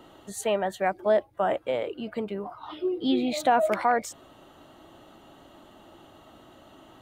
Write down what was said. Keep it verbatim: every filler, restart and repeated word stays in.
the same as Replit, but it, you can do easy stuff or hard stuff.